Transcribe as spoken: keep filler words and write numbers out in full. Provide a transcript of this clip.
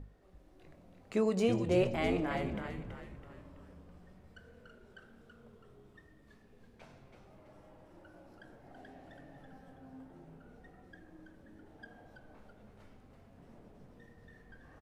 Q G is day and night.